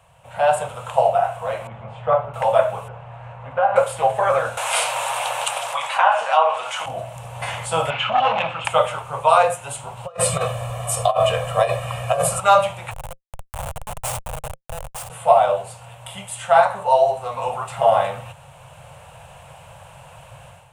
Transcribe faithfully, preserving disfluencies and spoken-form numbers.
pass into the callback, right? And we construct the callback with it. We back up still further. We pass it out of the tool. So the tooling infrastructure provides this replacement object, right? And this is an object that files, keeps track of all of them over time,